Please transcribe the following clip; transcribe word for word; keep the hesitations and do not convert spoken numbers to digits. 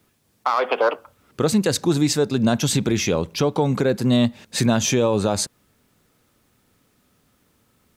Ahoj, Peter. Prosím ťa, skús vysvetliť, na čo si prišiel. Čo konkrétne si našiel zas?